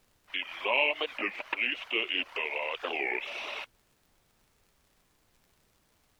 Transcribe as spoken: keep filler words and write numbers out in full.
Im Namen des Priesterimperators.